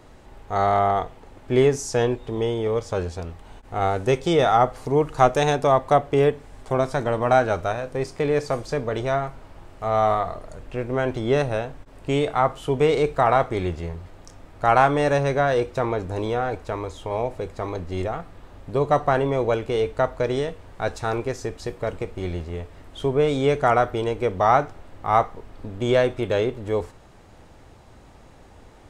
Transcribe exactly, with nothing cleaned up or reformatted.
Please send me your suggestion. देखिए, आप fruit खाते हैं तो आपका पेट थोड़ा सा गड़बड़ा जाता है, तो इसके लिए सबसे बढ़िया ट्रीटमेंट ये है कि आप सुबह एक काढ़ा पी लीजिए। काढ़ा में रहेगा एक चम्मच धनिया, एक चम्मच सौंफ, एक चम्मच जीरा, दो कप पानी में उबल के एक कप करिए और छान के सिप सिप करके पी लीजिए। सुबह ये काढ़ा पीने के बाद आप डी आई पी डाइट जो